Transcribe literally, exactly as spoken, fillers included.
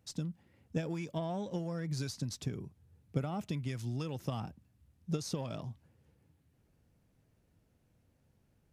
system that we all owe our existence to, but often give little thought: the soil.